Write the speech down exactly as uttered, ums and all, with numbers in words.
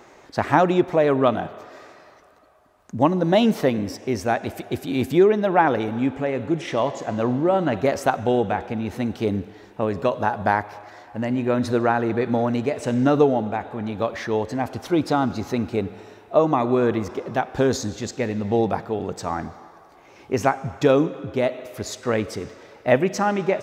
So how do you play a runner? One of the main things is that if, if, if you're in the rally and you play a good shot and the runner gets that ball back and you're thinking, oh, he's got that back, and then you go into the rally a bit more and he gets another one back when you got short, and after three times you're thinking, oh my word, he's get, that person's just getting the ball back all the time. Is that don't get frustrated. Every time he gets